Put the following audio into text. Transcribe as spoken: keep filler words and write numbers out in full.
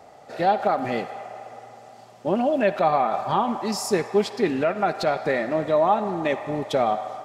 क्या काम है? उन्होंने कहा हम इससे कुश्ती लड़ना चाहते हैं। नौजवान ने पूछा